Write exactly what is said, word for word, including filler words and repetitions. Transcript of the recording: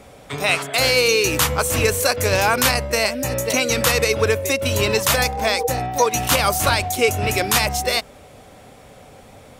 Packs, ayy, I see a sucker, I'm at that. Canyon baby with a fifty in his backpack. forty cal sidekick, nigga, match that.